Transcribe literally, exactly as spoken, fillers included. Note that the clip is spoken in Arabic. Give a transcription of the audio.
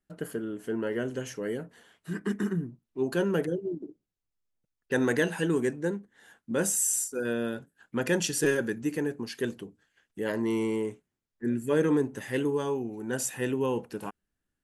في ال- في المجال ده شوية. وكان مجال كان مجال حلو جدا. بس آه، ما كانش ثابت، دي كانت مشكلته يعني. الفايرومنت حلوة وناس حلوة